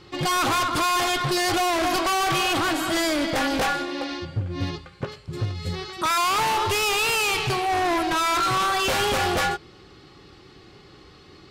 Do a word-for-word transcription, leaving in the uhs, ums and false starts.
कहा था एक रोज गोरी हंसकर आओगे तू ना आई।